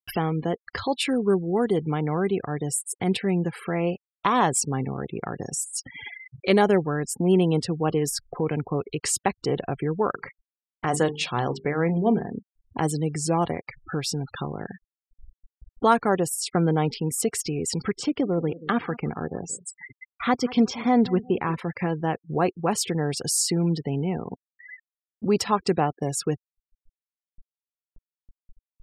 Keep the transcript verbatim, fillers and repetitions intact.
found that culture rewarded minority artists entering the fray as minority artists. In other words, leaning into what is quote-unquote expected of your work, as a childbearing woman, as an exotic person of color. Black artists from the nineteen sixties, and particularly African artists, had to contend with the Africa that white Westerners assumed they knew. We talked about this with